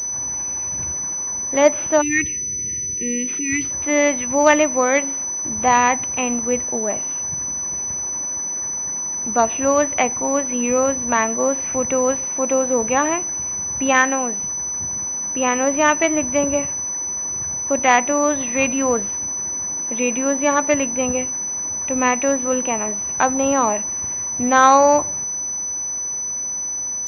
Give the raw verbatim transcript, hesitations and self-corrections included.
Let's start uh, first uh, वो वाले words that end with O S. Buffaloes, echoes, heroes, mangoes, photos, photos हो गया है. Pianos, pianos यहाँ पे लिख देंगे. Potatoes, radios, radios यहाँ पे लिख देंगे. Tomatoes, volcanoes. अब नहीं और. Now